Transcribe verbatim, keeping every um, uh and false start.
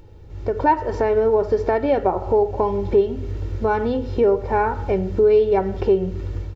The class assignment was to study about Ho Kwon Ping Bani Haykal and Baey Yam Keng